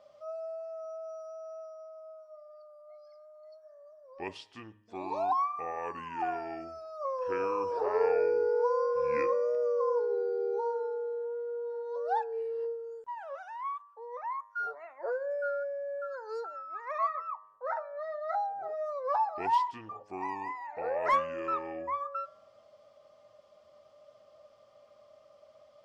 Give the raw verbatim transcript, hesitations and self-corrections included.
Bustin' Fur Audio, Hair Howl, Yip. Bustin' Fur Audio.